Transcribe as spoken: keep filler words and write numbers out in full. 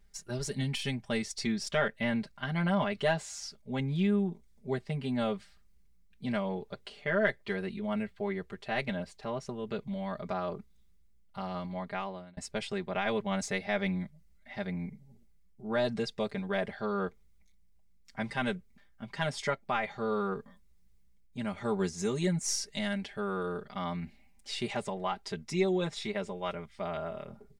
So that was an interesting place to start. And I don't know, I guess when you were thinking of, you know, a character that you wanted for your protagonist, tell us a little bit more about uh, Morgalla, and especially what I would want to say, having having read this book and read her, I'm kind of I'm kind of struck by her, you know, her resilience and her. Um, she has a lot to deal with. She has a lot of uh,